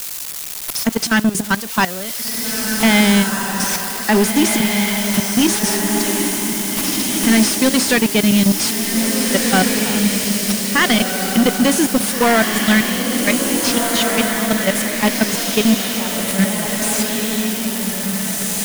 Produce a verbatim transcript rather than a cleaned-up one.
At the time, it was a Honda Pilot, and I was leasing a lease, and I really started getting into uh, panic. And th- this is before I was learning, right? Teach, right? All of this. I, I was getting